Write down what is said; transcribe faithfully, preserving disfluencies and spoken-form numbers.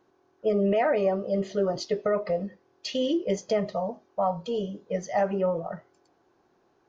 In Merriam-influenced Broken, T is dental while D is alveolar.